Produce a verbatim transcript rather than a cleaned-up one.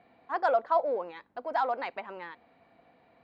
ถ้าเกิดรถเข้าอู่อย่างเงี้ยแล้วกูจะเอารถไหนไปทำงาน